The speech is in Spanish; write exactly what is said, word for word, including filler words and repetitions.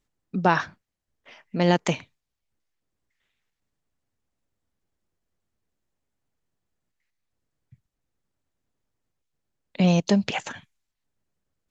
Va, me late. Eh, tú empieza.